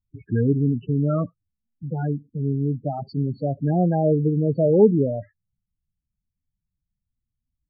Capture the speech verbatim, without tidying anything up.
was good when it came out. Guys, I mean, you're doxing yourself now. Now everybody knows how old you are.